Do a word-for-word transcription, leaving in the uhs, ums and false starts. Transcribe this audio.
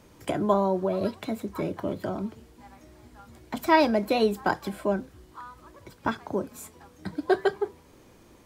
get more awake as the day goes on. I tell you, my day is back to front. It's backwards.